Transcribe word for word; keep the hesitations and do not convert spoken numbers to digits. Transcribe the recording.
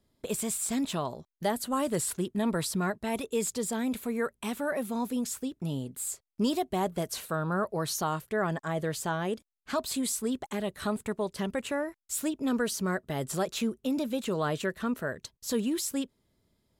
is essential. That's why the Sleep Number Smart Bed is designed for your ever-evolving sleep needs. Need a bed that's firmer or softer on either side? Helps you sleep at a comfortable temperature? Sleep Number Smart Beds let you individualize your comfort, so you sleep